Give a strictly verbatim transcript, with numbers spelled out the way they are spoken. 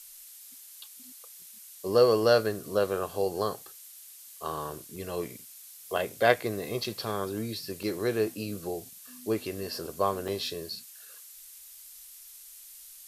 a level eleven level a whole lump. Um, you know, like back in the ancient times, we used to get rid of evil, wickedness, and abominations